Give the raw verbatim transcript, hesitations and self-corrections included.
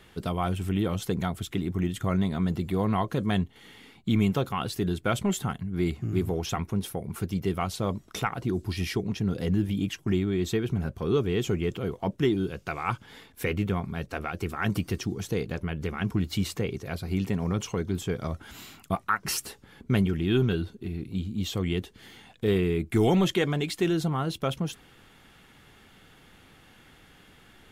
Der var jo selvfølgelig også dengang forskellige politiske holdninger, men det gjorde nok, at man i mindre grad stillede spørgsmålstegn ved, mm. ved vores samfundsform, fordi det var så klart i opposition til noget andet, vi ikke skulle leve i. Selv hvis man havde prøvet at være i Sovjet og jo oplevet, at der var fattigdom, at der var, det var en diktaturstat, at man, det var en politistat, altså hele den undertrykkelse og, og angst, man jo levede med øh, i, i Sovjet, øh, gjorde måske, at man ikke stillede så meget spørgsmål.